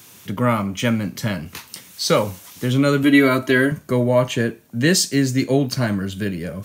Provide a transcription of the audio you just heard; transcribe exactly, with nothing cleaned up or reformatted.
DeGrom Gem Mint ten. So, there's another video out there. Go watch it. This is the old timers video.